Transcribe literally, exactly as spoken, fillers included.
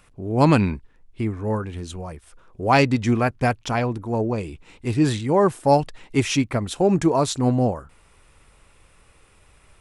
"Woman," he roared at his wife, "why did you let that child go away? It is your fault if she comes home to us no more."